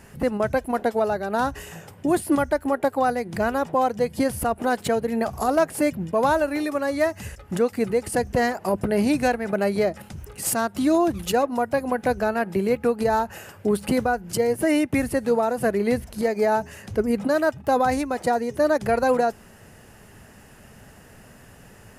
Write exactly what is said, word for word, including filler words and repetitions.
थे मटक मटक वाला गाना। उस मटक मटक वाले गाना पर देखिए सपना चौधरी ने अलग से एक बवाल रील बनाई है, जो कि देख सकते हैं अपने ही घर में बनाई है। साथियों, जब मटक मटक गाना डिलीट हो गया, उसके बाद जैसे ही फिर से दोबारा से रिलीज़ किया गया, तब इतना ना तबाही मचा दी, इतना ना गर्दा उड़ा